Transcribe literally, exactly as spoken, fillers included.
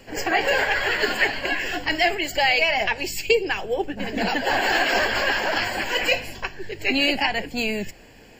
And everybody's going, have you seen that woman in that box? You've had a few